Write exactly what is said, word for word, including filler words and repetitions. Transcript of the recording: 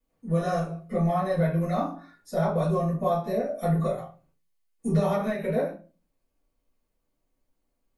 වල ප්‍රමාණය වැඩි වුණා සහ බදු අනුපාතය අඩු කරා. උදාහරණයකට